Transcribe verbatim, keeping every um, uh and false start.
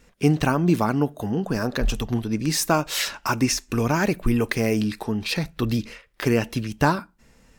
entrambi vanno comunque anche a un certo punto di vista ad esplorare quello che è il concetto di creatività